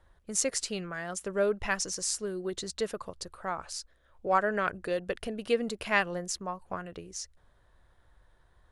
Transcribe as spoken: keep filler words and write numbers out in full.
In sixteen miles, the road passes a slough which is difficult to cross. Water not good, but can be given to cattle in small quantities.